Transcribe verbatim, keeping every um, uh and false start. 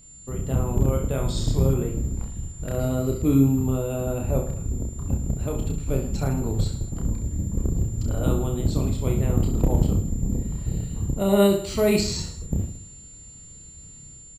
Lower it down, lower it down slowly. Uh, the boom uh, help, helps to prevent tangles uh, when it's on its way down to the bottom. Uh, trace